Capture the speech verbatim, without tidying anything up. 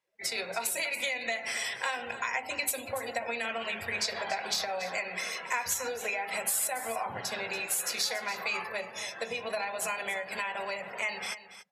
Too. I'll say it again that um, I think it's important that we not only preach it, but that we show it. And absolutely, I've had several opportunities to share my faith with the people that I was on American Idol with. And, and